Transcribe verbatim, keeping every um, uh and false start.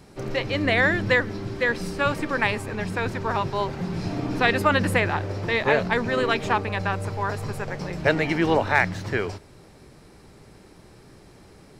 In there, they're they're so super nice and they're so super helpful. So I just wanted to say that. They, yeah. I, I really like shopping at that Sephora specifically. And they give you little hacks too.